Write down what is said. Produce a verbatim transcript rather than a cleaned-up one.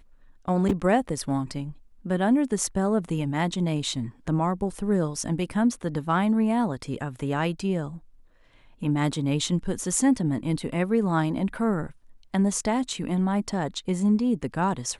Only breath is wanting, but under the spell of the imagination, the marble thrills and becomes the divine reality of the ideal. Imagination puts a sentiment into every line and curve, and the statue in my touch is indeed the goddess